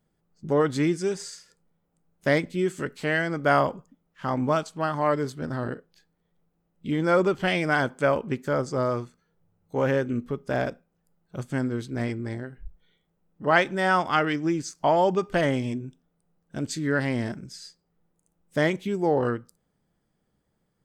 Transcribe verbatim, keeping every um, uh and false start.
Lord Jesus, thank you for caring about how much my heart has been hurt. You know the pain I have felt because of, go ahead and put that offender's name there. Right now, I release all the pain into your hands. Thank you, Lord,